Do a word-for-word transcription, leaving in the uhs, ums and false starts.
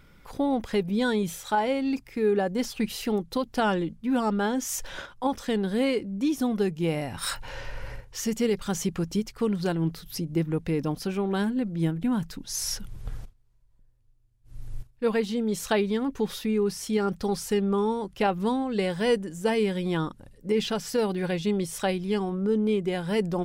Macron prévient Israël que la destruction totale du Hamas entraînerait dix ans de guerre. C'était les principaux titres que nous allons tout de suite développer dans ce journal. Bienvenue à tous. Le régime israélien poursuit aussi intensément qu'avant les raids aériens. Des chasseurs du régime israélien ont mené des raids dans